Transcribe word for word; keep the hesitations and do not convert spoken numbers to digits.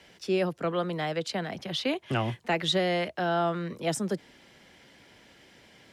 tie jeho problémy najväčšie a najťažšie. No. Takže um, ja som to